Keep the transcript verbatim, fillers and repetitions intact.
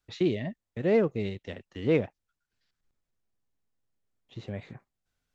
Sí, ¿eh? Creo que te, te llega. Sí, se me deja.